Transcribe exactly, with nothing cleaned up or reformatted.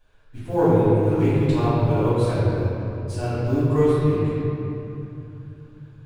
Before me, on the leafy top of an oak sapling, sat a blue grosbeak.